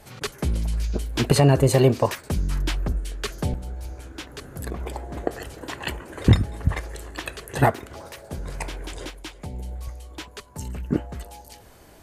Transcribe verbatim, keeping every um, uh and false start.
Umpisa natin sa limpo. Sarap.